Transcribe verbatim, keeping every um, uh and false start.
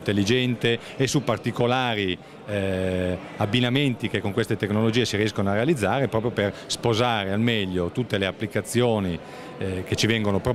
intelligente e su particolari eh, abbinamenti che con queste tecnologie si riescono a realizzare proprio per sposare al meglio tutte le applicazioni eh, che ci vengono proposte